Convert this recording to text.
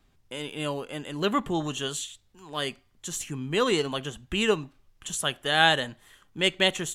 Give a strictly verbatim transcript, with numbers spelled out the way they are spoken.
and you know, and, and Liverpool would just like just humiliate him, like just beat him just like that, and make Manchester